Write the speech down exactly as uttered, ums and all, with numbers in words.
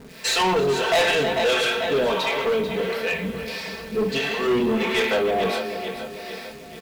So it was evident that there was a tinkering thing that didn't really give their lives.